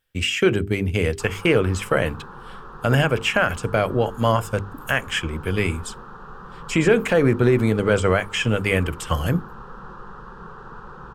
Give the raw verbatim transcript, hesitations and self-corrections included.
He should have been here to heal his friend, and they have a chat about what Martha actually believes. She's okay with believing in the resurrection at the end of time.